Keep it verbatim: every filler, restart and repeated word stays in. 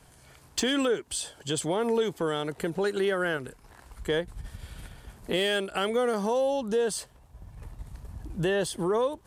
two loops, just one loop around it, completely around it, okay? And I'm going to hold this, this rope